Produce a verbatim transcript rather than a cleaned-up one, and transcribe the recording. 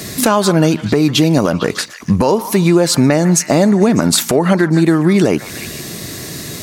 two thousand eight Beijing Olympics, both the U S men's and women's four hundred meter relay